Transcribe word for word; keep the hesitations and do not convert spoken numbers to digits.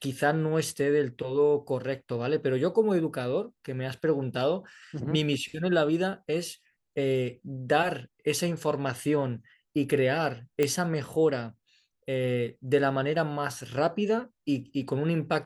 quizá no esté del todo correcto, ¿vale? Pero yo como educador, que me has preguntado, uh-huh. mi misión en la vida es eh, dar esa información y crear esa mejora eh, de la manera más rápida y, y con un impacto